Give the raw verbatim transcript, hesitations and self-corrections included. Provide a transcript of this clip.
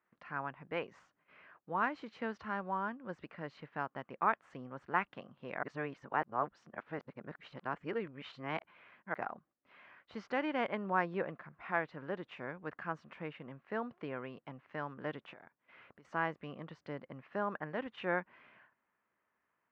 Taiwan her base. Why she chose Taiwan was because she felt that the art scene was lacking here. She studied at N Y U in comparative literature with concentration in film theory and film literature. Besides being interested in film and literature,